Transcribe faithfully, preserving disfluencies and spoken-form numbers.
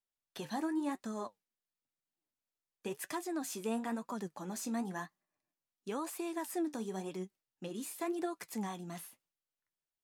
ケファロニア島。手つかずの自然が残るこの島には、妖精が住むと言われるメリッサニ洞窟があります。